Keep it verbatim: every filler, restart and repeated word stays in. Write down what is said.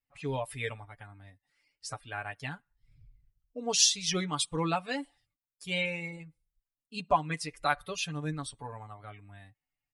κάποιο αφιέρωμα θα κάναμε στα φιλαράκια. Όμως η ζωή μας πρόλαβε και είπαμε έτσι εκτάκτως, ενώ δεν ήταν στο πρόγραμμα να βγάλουμε